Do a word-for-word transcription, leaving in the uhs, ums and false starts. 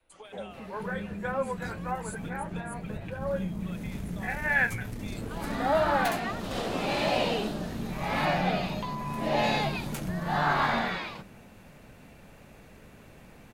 We're ready to go. We're going to start with a countdown. ten, nine, eight, seven, six, five.